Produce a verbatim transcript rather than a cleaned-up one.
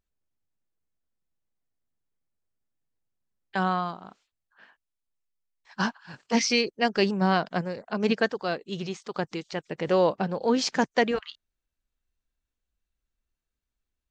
ああ。あ、私、なんか今、あの、アメリカとかイギリスとかって言っちゃったけど、あの、美味しかった料理